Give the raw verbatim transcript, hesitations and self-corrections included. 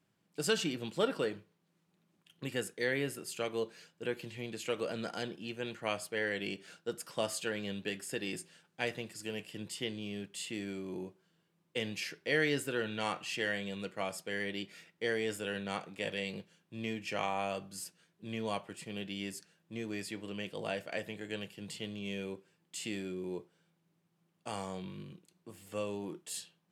especially even politically, because areas that struggle, that are continuing to struggle, and the uneven prosperity that's clustering in big cities, I think is going to continue to, in tr- areas that are not sharing in the prosperity, areas that are not getting new jobs, new opportunities, new ways you're able to make a life, I think are going to continue to um, vote